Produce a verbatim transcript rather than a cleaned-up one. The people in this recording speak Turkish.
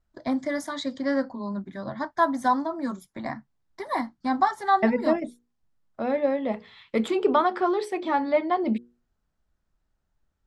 Enteresan şekilde de kullanabiliyorlar. Hatta biz anlamıyoruz bile. Değil mi? Yani bazen Evet, evet, anlamıyoruz. öyle öyle. Ya çünkü bana kalırsa kendilerinden de bir